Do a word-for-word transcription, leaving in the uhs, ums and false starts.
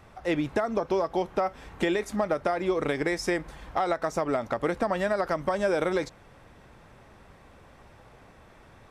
evitando a toda costa que el exmandatario regrese a la Casa Blanca. Pero esta mañana la campaña de reelección